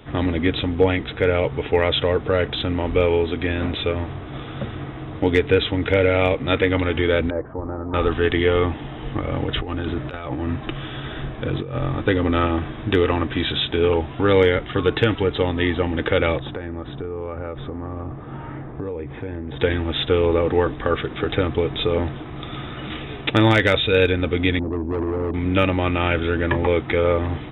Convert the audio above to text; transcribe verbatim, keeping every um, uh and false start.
I'm going to get some blanks cut out before I start practicing my bevels again, so we'll get this one cut out, and I think I'm going to do that next one in another video. Uh, which one is it? That one. Is, uh, I think I'm going to do it on a piece of steel. Really, uh, for the templates on these, I'm going to cut out stainless steel. I have some uh, really thin stainless steel that would work perfect for templates, so... And like I said in the beginning of the video, none of my knives are going to look uh,